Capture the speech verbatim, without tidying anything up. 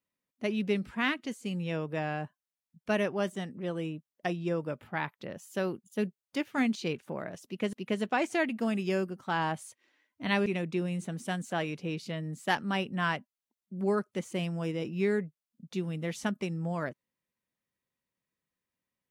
that you've been practicing yoga, but it wasn't really a yoga practice. So, so differentiate for us, because, because if I started going to yoga class and I was, you know, doing some sun salutations, that might not work the same way that you're doing. There's something more.